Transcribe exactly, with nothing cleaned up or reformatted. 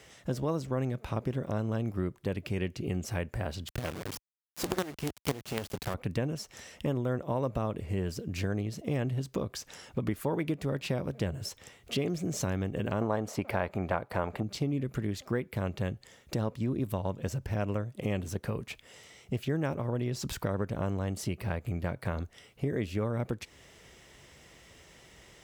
as well as running a popular online group dedicated to inside passage patterns. So we're going to get a chance to talk to Dennis and learn all about his journeys and his books. But before we get to our chat with Dennis, James and Simon at online sea kayaking dot com continue to produce great content to help you evolve as a paddler and as a coach. If you're not already a subscriber to online sea kayaking dot com, here is your opportunity.